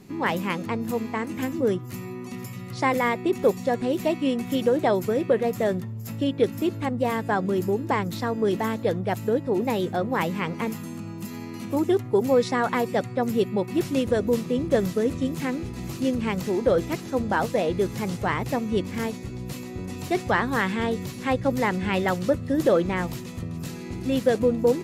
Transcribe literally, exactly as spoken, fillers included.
ngoại hạng Anh hôm tám tháng mười. Salah tiếp tục cho thấy cái duyên khi đối đầu với Brighton, khi trực tiếp tham gia vào mười bốn bàn sau mười ba trận gặp đối thủ này ở ngoại hạng Anh. Cú đúp của ngôi sao Ai Cập trong hiệp một giúp Liverpool tiến gần với chiến thắng, nhưng hàng thủ đội khách không bảo vệ được thành quả trong hiệp hai. Kết quả hòa hai hai không làm hài lòng bất cứ đội nào. Liverpool bốn